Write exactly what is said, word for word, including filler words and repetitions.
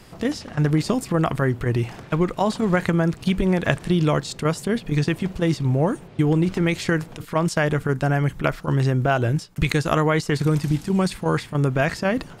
this, and the results were not very pretty. I would also recommend keeping it at three large thrusters, because if you place more, you will need to make sure that the front side of your dynamic platform is in balance, because otherwise there's going to be too much force from the backside,